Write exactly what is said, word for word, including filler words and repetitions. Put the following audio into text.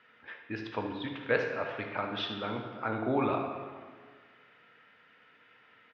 ist vom südwestafrikanischen Land Angola.